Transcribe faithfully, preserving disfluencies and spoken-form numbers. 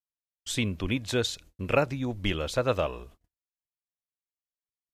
Sintonitzes Ràdio Vilassar de Dalt.